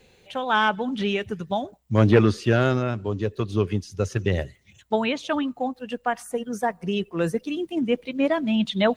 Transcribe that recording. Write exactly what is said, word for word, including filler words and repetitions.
Olá, bom dia, tudo bom? Bom dia, Luciana, bom dia a todos os ouvintes da C B L. Bom, este é um encontro de parceiros agrícolas. Eu queria entender primeiramente, né, o